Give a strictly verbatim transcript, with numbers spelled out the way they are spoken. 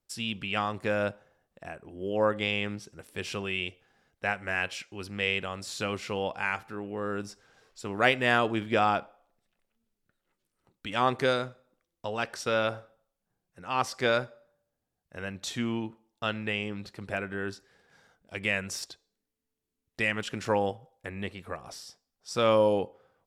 see Bianca at War Games, and officially that match was made on social afterwards. So right now we've got Bianca, Alexa, and Asuka, and then two unnamed competitors against Damage Control and Nikki Cross. So